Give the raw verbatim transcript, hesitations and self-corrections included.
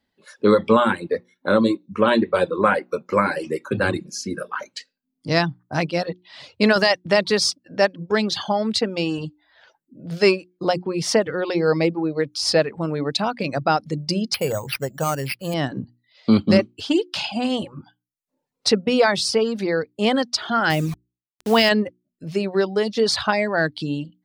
They were blind. I don't mean blinded by the light, but blind. They could not even see the light. Yeah, I get it. You know, that that just that brings home to me the, like we said earlier, or maybe we were said it when we were talking about the details that God is in, mm-hmm. that he came to be our Savior in a time when the religious hierarchy